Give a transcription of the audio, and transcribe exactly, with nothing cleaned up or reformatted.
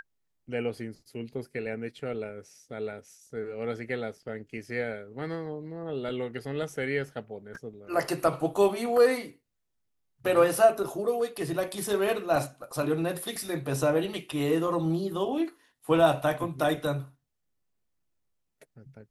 de los insultos que le han hecho a las, a las, eh, ahora sí que las franquicias, bueno, no, no, la- lo que son las series japonesas, la La verdad. que tampoco vi, güey. Pero Ujú. esa, te juro, güey, que sí la quise ver. Las, salió en Netflix y la empecé a ver y me quedé dormido, güey. Fue la Attack on Ujú. Titan. Attack